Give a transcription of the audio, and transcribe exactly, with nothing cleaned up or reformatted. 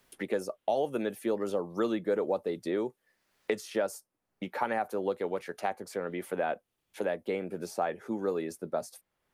because all of the midfielders are really good at what they do. It's just you kind of have to look at what your tactics are going to be for that for that game to decide who really is the best